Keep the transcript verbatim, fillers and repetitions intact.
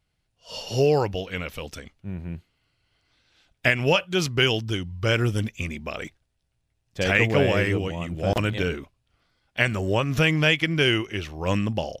horrible N F L team. Mm-hmm. And what does Bill do better than anybody? Take, Take away, away what you want to yeah. do. And the one thing they can do is run the ball.